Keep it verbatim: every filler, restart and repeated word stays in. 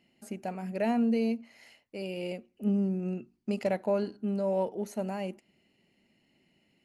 cita más grande. eh, mm, mi caracol no usa nada de